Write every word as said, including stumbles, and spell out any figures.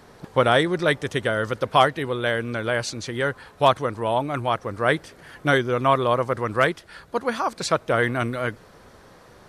What I would like to take out of it, the party will learn their lessons here, what went wrong and what went right. Now, there are not a lot of it went right, but we have to sit down and uh,